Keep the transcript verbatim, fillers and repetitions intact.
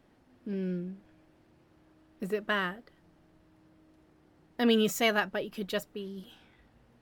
Hmm. Is it bad? I mean, you say that, but you could just be